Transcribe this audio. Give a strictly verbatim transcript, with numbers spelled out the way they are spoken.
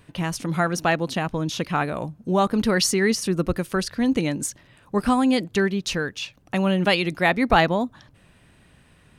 Cast from Harvest Bible Chapel in Chicago. Welcome to our series through the book of First Corinthians. We're calling it Dirty Church. I want to invite you to grab your Bible.